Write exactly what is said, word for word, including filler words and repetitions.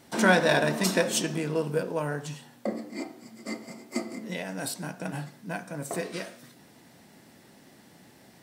Try that. I think that should be a little bit large. Yeah, that's not gonna not gonna fit yet.